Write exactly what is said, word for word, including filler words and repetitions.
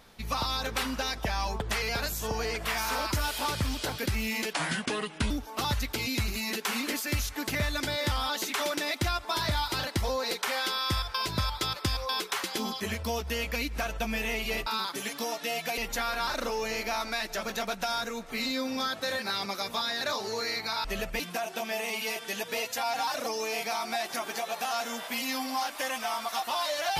वार बंदा क्या उठे यार सोए क्या, सोचा था तू तकदीर थी पर तू आज की हीर थी। इस इश्क खेल में आशिकों ने क्या पाया और खोए क्या। तू दिल को दे गई दर्द मेरे ये, तू दिल को दे गई चारा रोएगा। मैं जब जब दारू पीऊंगा तेरे नाम का फायर होएगा। दिल पे दर्द मेरे ये दिल बेचारा रोएगा। मैं जब जब दारू पीऊंगा तेरे नाम का फायर